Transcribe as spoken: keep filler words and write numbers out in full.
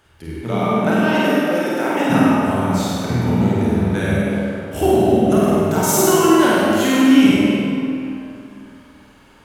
っていうか、長い段階でダメなのはしっかりこう見てるので、ほぼなんか出す側になると急に